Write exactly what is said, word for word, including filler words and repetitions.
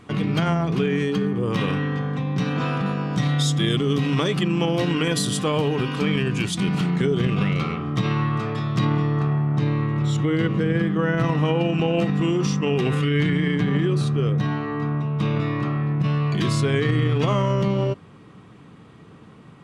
I cannot live up. Instead of making more mess, installed a cleaner just to cut and run. Square peg, round hole, more push, more fill stuff. It's a long